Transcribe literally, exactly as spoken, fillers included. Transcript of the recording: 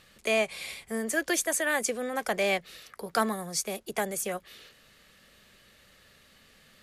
で、うん、ずっとひたすら自分の中でこう我慢をしていたんですよ。